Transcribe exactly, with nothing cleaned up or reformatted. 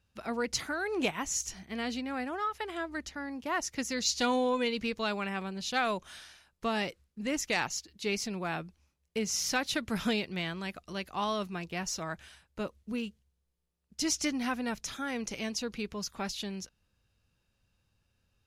a return guest. And as you know, I don't often have return guests because there's so many people I want to have on the show. But this guest, Jason Webb, is such a brilliant man, like like all of my guests are. But we just didn't have enough time to answer people's questions.